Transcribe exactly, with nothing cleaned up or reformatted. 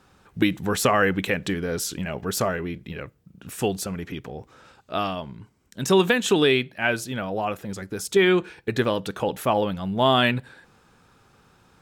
we we're sorry we can't do this. You know, we're sorry we you know fooled so many people. Um, until eventually, as you know, a lot of things like this do, it developed a cult following online.